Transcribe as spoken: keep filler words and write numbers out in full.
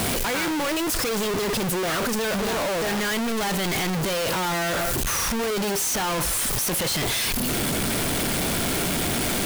Are your mornings crazy with your kids now? Because they're a little older. They're nine and eleven, and they are pretty self-sufficient.